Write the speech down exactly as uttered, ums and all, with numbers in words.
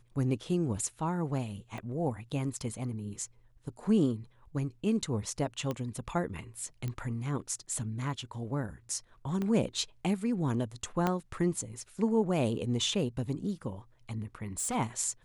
When the king was far away at war against his enemies, the queen went into her stepchildren's apartments and pronounced some magical words, on which every one of the twelve princes flew away in the shape of an eagle, and the princess